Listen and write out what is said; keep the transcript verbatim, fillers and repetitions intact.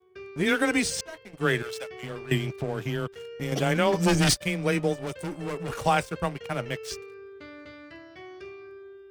These are going to be second graders that we are reading for here. And I know that these came labeled with what class they're from. We kind of mixed